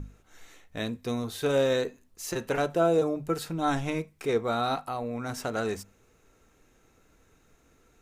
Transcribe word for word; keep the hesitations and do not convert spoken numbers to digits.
Entonces, se trata de un personaje que va a una sala de